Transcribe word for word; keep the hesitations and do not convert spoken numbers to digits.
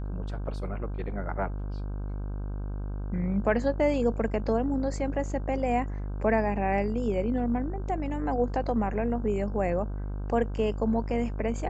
que muchas personas lo quieren agarrar, pues. Mm, por eso te digo, porque todo el mundo siempre se pelea por agarrar al líder y normalmente a mí no me gusta tomarlo en los videojuegos porque como que desprecia